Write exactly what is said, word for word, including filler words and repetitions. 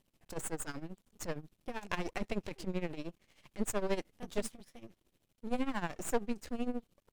to, yeah. I, I think, the community. And so it That's just, interesting. Yeah, so between